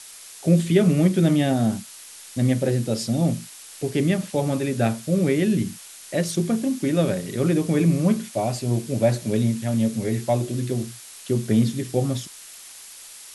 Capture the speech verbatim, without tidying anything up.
confia muito na minha, na minha apresentação, porque minha forma de lidar com ele é super tranquila, velho. Eu lido com ele muito fácil, eu converso com ele, em reunião com ele, falo tudo que eu, que eu penso de forma